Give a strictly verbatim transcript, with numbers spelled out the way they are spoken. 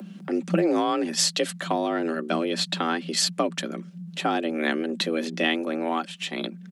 and putting on his stiff collar and rebellious tie, he spoke to them, chiding them into his dangling watch chain.